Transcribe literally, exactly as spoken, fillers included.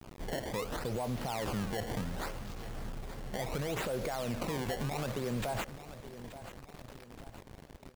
hit for one thousand Britons. I can also guarantee that none of the investment